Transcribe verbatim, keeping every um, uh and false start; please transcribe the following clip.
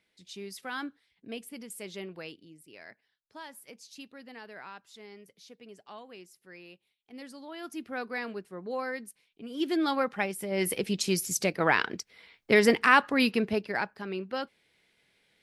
to choose from makes the decision way easier. Plus, it's cheaper than other options, shipping is always free, and there's a loyalty program with rewards and even lower prices if you choose to stick around. There's an app where you can pick your upcoming book.